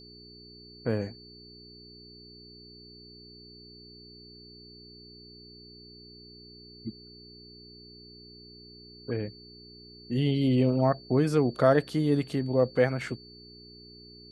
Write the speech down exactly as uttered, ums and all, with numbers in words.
É. É. E uma coisa, o cara que ele quebrou a perna chutando